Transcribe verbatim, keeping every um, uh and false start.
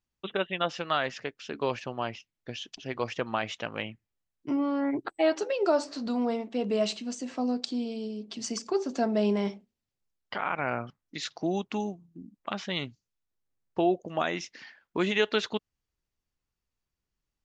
Músicas assim, nacionais, o que é que você gosta mais? Que Você gosta mais também? Hum, eu também gosto de um M P B. Acho que você falou que, que você escuta também, né? Cara, escuto, assim, pouco, mas hoje em dia eu tô escutando